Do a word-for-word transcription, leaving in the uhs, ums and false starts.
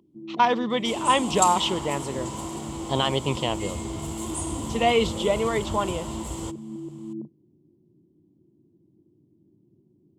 Hi everybody, I'm Joshua Danziger. And I'm Ethan Canfield. Today is January twentieth.